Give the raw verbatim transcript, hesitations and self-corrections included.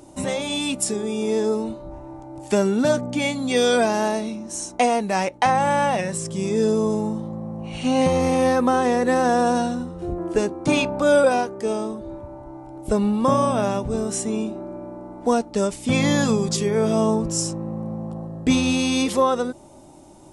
Say to you, the look in your eyes, and I ask you, am I enough? The deeper I go, the more I will see what the future holds. Before the